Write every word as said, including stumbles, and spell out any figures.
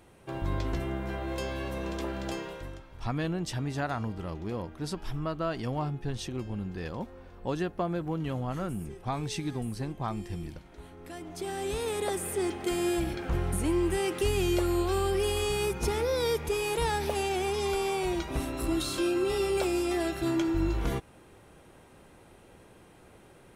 밤에는 잠이 잘 안 오더라고요. 그래서 밤마다 영화 한 편씩을 보는데요. 어젯밤에 본 영화는 광식이 동생 광태입니다.